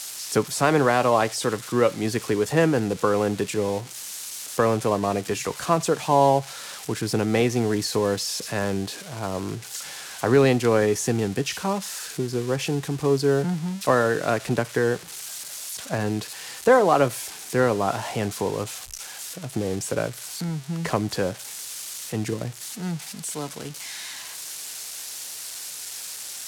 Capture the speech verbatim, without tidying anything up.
So Simon Rattle, I sort of grew up musically with him in the Berlin Digital, Berlin Philharmonic Digital Concert Hall, which was an amazing resource. And um, I really enjoy Semyon Bychkov, who's a Russian composer mm-hmm. or uh, conductor. And there are a lot of, there are a lot, a handful of, of names that I've mm-hmm. come to enjoy. Mm, it's lovely.